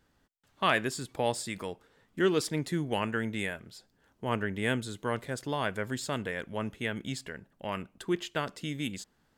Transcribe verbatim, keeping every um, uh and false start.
Hi, this is Paul Siegel. You're listening to Wandering D Ms. Wandering D Ms is broadcast live every Sunday at one p.m. Eastern on twitch dot t v